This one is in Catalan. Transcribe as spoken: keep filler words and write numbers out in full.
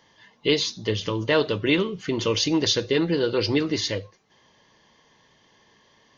És des del deu d'abril fins al cinc de setembre de dos mil disset.